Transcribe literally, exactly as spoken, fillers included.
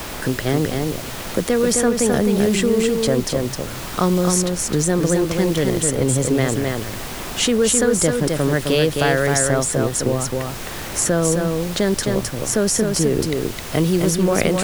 companion. But there was but there something, was something unusually, unusually gentle, gentle almost, almost resembling, resembling tenderness, tenderness in his, in manner. his manner. She was, she so, was different so different from her gay, fiery self in this walk. So, so gentle, gentle, so subdued, so subdued. And he and was he more was interested